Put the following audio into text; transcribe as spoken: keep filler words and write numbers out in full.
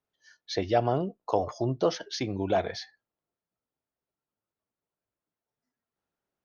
Se llaman conjuntos singulares.